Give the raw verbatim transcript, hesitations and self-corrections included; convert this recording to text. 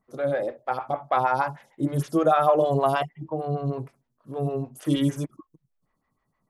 É pá, pá, pá, e misturar aula online com com físico.